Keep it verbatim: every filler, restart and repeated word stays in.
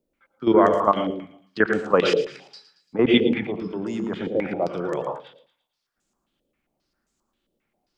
who are from different places, maybe even people who believe different things about the world.